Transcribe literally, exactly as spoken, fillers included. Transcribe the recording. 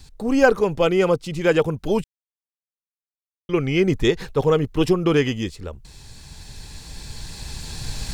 Courier company আমার চিঠিটা যখন পৌঁছলো নিয়ে নিতে, তখন আমি প্রচণ্ড রেগে গিয়েছিলাম।